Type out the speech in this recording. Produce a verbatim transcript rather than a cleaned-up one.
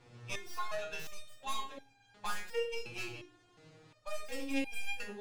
in some of the sheep's clothing by taking heed, by taking heed